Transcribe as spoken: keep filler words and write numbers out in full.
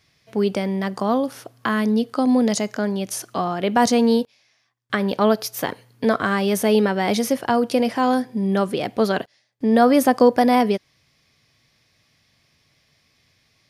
půjde na golf a nikomu neřekl nic o rybaření ani o loďce. No a je zajímavé, že si v autě nechal nově, pozor, nově zakoupené věci.